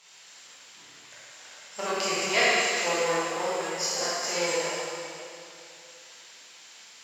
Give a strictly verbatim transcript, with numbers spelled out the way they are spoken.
руки вверх в полной комнате от тренера.